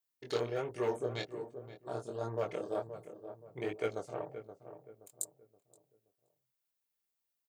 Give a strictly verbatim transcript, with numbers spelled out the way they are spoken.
Oedolion brof y medrw a ddylanwadodd nid yr athrawon.